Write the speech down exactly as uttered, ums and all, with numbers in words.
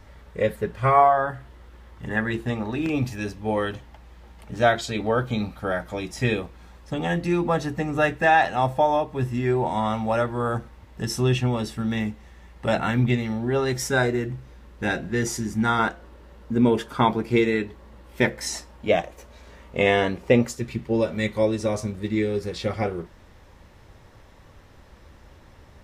if the power and everything leading to this board is actually working correctly too. So I'm going to do a bunch of things like that, and I'll follow up with you on whatever the solution was for me. But I'm getting really excited that this is not the most complicated fix yet. And thanks to people that make all these awesome videos that show how to